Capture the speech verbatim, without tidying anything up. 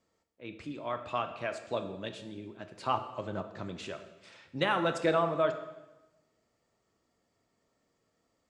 A P R podcast plug. We'll mention you at the top of an upcoming show. Now let's get on with our